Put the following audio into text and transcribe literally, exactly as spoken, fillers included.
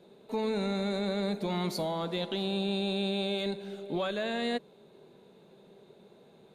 كنتم صادقين. ولا